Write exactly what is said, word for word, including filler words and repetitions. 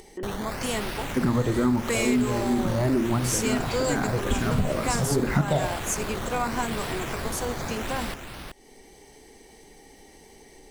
al mismo tiempo, pero siento de que por tanto descanso para seguir trabajando en otra cosa distinta